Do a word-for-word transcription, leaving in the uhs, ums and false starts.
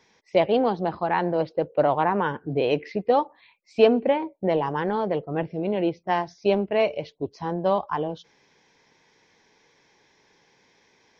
seguimos mejorando este programa de éxito, siempre de la mano del comercio minorista, siempre escuchando a los